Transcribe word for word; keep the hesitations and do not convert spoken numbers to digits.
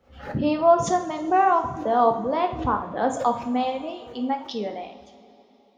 He was a member of the Oblate Fathers of Mary Immaculate.